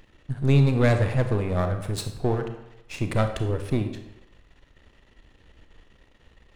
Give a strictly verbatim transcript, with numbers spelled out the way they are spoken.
Leaning rather heavily on him for support, she got to her feet.